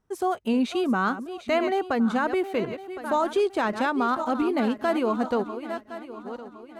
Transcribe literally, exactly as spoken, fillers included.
ઓગણીસો એંશીમાં તેમણે પંજાબી ફિલ્મ ફૌજી ચાચામાં અભિનય કર્યો હતો.